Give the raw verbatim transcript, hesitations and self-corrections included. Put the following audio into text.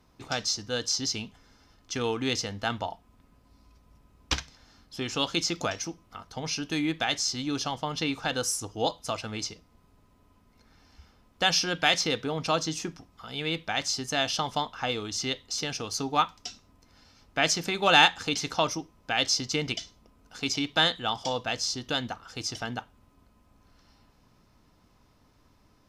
一块棋的棋形就略显单薄。所以说黑棋拐住啊，同时对于白棋右上方这一块的死活造成威胁。但是白棋也不用着急去补啊，因为白棋在上方还有一些先手搜刮。白棋飞过来，黑棋靠住，白棋尖顶，黑棋一扳，然后白棋断打，黑棋反打。